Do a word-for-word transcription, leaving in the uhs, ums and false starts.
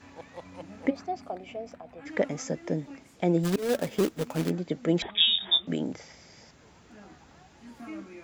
Business conditions are difficult and uncertain, and the year ahead will continue to bring headwinds.